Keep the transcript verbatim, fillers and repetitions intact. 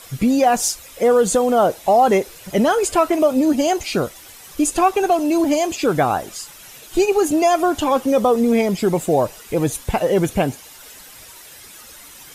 B S Arizona audit, and now he's talking about New Hampshire. He's talking about New Hampshire, guys. He was never talking about New Hampshire before. It was it was Pence.